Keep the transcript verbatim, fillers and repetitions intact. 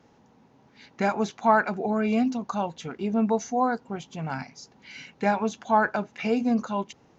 That was part of Oriental culture, even before it Christianized. That was part of pagan culture.